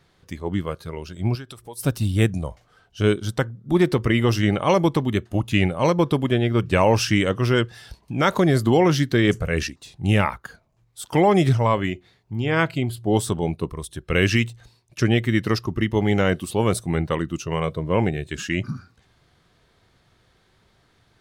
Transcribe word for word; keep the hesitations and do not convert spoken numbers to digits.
tých obyvateľov, že im už je to v podstate jedno. Že, že tak bude to Prigožín, alebo to bude Putin, alebo to bude niekto ďalší. Akože nakoniec dôležité je prežiť. Nejak. Skloniť hlavy, nejakým spôsobom to proste prežiť, čo niekedy trošku pripomína aj tú slovenskú mentalitu, čo ma na tom veľmi neteší.